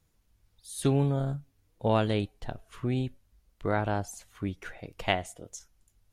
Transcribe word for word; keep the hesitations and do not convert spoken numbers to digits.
Sooner or later three brothers, three castles.